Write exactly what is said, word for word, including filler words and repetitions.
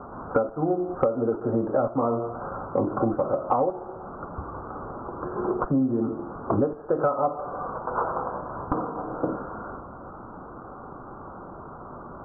Dazu schalten wir das Gerät erstmal am Stromschalter aus, ziehen den Netzstecker ab,